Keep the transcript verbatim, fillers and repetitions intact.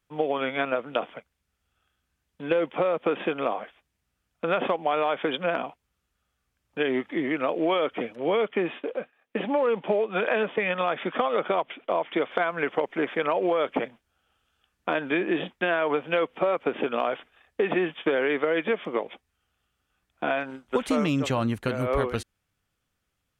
morning and have nothing. No purpose in life. And that's what my life is now. You're not working. Work is is more important than anything in life. You can't look up after your family properly if you're not working. And it is now, with no purpose in life, it is very, very difficult. And what do you mean, John, you've got no purpose?